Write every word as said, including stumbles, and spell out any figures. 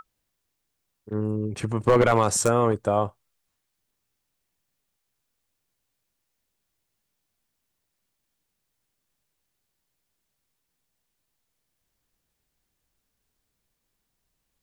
Hum, tipo programação e tal.